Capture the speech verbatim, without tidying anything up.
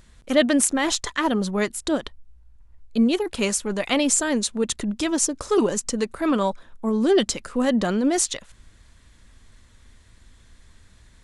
It had been smashed to atoms where it stood. In neither case were there any signs which could give us a clue as to the criminal or lunatic who had done the mischief.